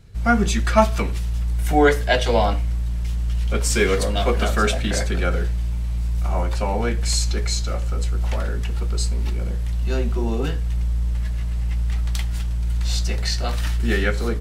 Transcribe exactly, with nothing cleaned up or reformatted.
Why would you cut them? Fourth echelon. Let's see, let's put the first piece correctly. together. Oh, it's all like stick stuff that's required to put this thing together. You like glue it? Stick stuff? Yeah, you have to like